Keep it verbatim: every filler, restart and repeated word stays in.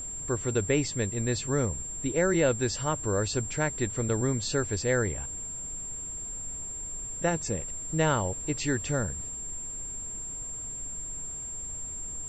for the basement in this room. The area of this hopper are subtracted from the room's surface area. That's it. Now, it's your turn.